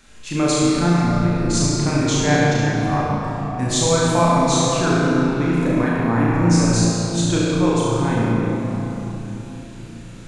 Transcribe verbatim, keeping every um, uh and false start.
She must be contemplating some cunning strategy, I thought, and so I fought insecure in the belief that my divine princess stood close behind me.